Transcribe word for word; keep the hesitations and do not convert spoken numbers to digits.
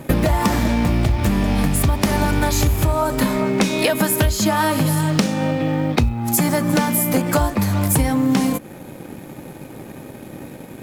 Смотрела наши фото, я возвращаюсь в девятнадцатый год, где мы